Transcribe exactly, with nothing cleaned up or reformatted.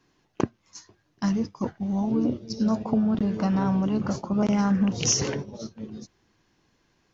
ariko uwo we no kumurega namurega kuba yantutse